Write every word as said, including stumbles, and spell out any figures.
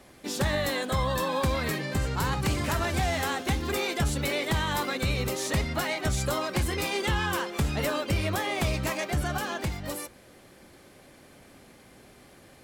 Женой, а ты ко мне опять придешь, меня обнимешь и поймешь, что без меня, любимый, как без воды вкус.